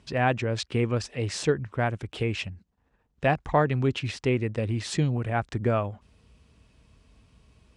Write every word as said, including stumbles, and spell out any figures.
address gave us a certain gratification, that part in which he stated that he soon would have to go.